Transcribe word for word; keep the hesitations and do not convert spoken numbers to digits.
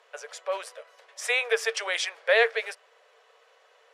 has exposed them. Seeing the situation, Bergbing is...